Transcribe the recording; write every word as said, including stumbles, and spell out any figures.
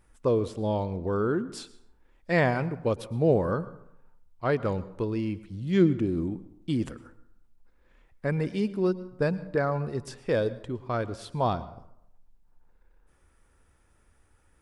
those long words. And what's more, I don't believe you do either." And the eaglet bent down its head to hide a smile.